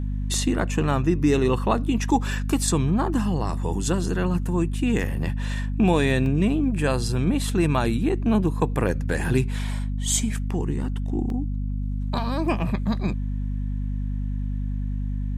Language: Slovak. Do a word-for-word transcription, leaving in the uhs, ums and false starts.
Si radšej nám vybielil chladničku, keď som nad hlavou zazrela tvoj tieň. Moje ninja zmysly ma jednoducho predbehli. Si v poriadku?